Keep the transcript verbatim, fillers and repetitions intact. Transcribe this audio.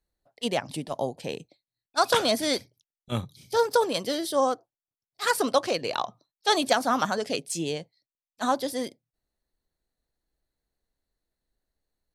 一两句都 OK。然后重点是，嗯，就是重点就是说，他什么都可以聊，就你讲什么，他马上就可以接。然后就是